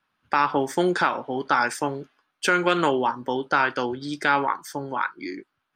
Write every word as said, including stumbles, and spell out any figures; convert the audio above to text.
八號風球好大風，將軍澳環保大道依家橫風橫雨